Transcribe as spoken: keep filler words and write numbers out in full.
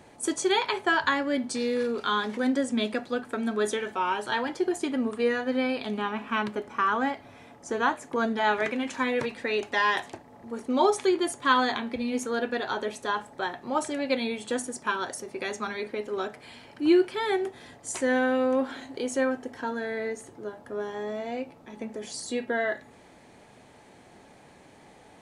So today I thought I would do uh, Glinda's makeup look from The Wizard of Oz. I went to go see the movie the other day and now I have the palette. So that's Glinda. We're going to try to recreate that with mostly this palette. I'm going to use a little bit of other stuff, but mostly we're going to use just this palette. So if you guys want to recreate the look, you can. So these are what the colors look like. I think they're super